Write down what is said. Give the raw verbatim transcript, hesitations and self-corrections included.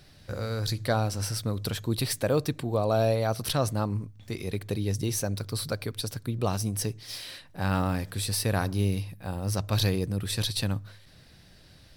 říká, zase jsme trošku u těch stereotypů, ale já to třeba znám, ty Iry, který jezdí sem, tak to jsou taky občas takový blázníci, jakože si rádi zapařejí, jednoduše řečeno.